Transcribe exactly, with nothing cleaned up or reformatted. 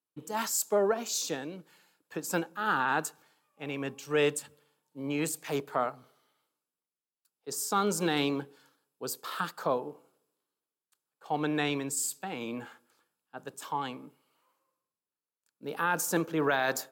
desperation, puts an ad in a Madrid newspaper. His son's name was Paco, a common name in Spain at the time. The ad simply read,